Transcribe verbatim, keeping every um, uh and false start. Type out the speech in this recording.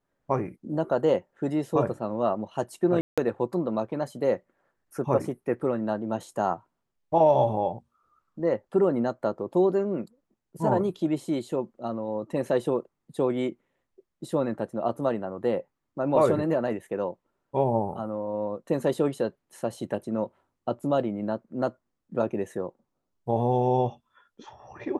はい。中で藤井聡はい。太さんはもう破竹のはい。勢いでほとんど負けなしで突っはい。走ってプロになりました。ああ。で、プロになった後、当然、さらにはい。厳しいしょうあの天才将将棋少年たちの集まりなので、まあ、もうはい。少年ではないですけど、あああ。の天才将棋者さしたちの集まりにななるわけですよ。ああ。それは